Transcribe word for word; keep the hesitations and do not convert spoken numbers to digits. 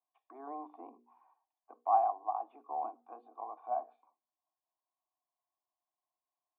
experiencing the biological and physical effects